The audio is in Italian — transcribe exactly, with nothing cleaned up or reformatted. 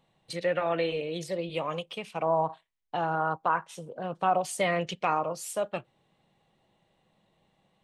girerò le isole Ioniche, farò eh, Pax, eh, Paros e Antiparos per